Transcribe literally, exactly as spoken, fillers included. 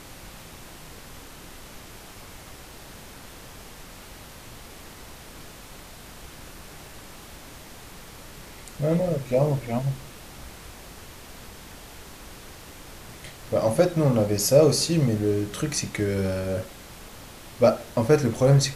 Ouais, non, clairement, clairement. Bah, en fait, nous, on avait ça aussi, mais le truc, c'est que... euh, Bah, en fait, le problème, c'est